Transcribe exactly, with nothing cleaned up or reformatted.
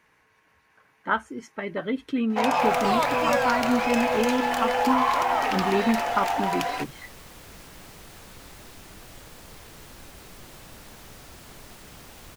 Das ist bei der Richtlinie für die mitarbeitenden Ehepappen und Lebenspappen wichtig.